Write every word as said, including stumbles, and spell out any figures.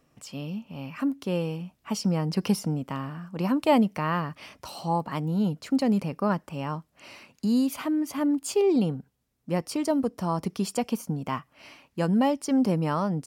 예, 함께 하시면 좋겠습니다. 우리 함께 하니까 더 많이 충전이 될 것 같아요. 이삼삼칠 님, 며칠 전부터 듣기 시작했습니다. 연말쯤 되면